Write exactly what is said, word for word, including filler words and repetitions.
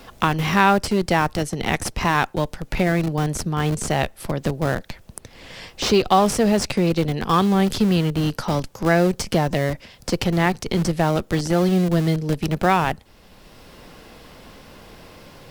on how to adapt as an expat while preparing one's mindset for the work. She also has created an online community called Grow Together to connect and develop Brazilian women living abroad.